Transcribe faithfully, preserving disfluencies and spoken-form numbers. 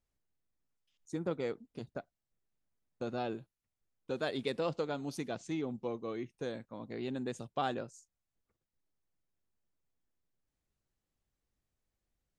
Siento que, que está total, total, y que todos tocan música así un poco, ¿viste? Como que vienen de esos palos.